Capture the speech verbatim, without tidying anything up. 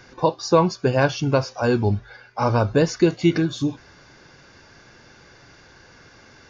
Pop-Songs beherrschen das Album, arabeske Titel suchen